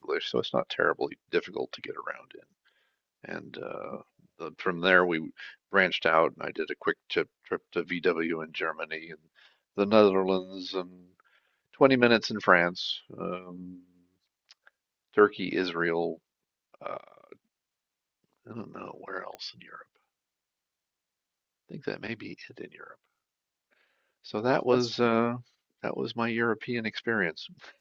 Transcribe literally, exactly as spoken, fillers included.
English, so it's not terribly difficult to get around in. And uh, the, from there we branched out, and I did a quick trip, trip to V W in Germany and the Netherlands, and twenty minutes in France, um, Turkey, Israel, uh, I don't know, where else in Europe? I think that may be it in Europe. So that was uh, that was my European experience.